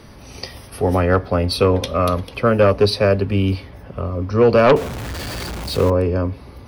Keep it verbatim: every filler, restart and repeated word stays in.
for my airplane. So um, turned out this had to be uh, drilled out. So I um,